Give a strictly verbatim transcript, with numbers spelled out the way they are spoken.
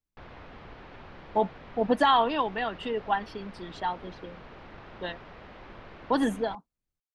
我我不知道，因为我没有去关心直销这些。对，我只知道。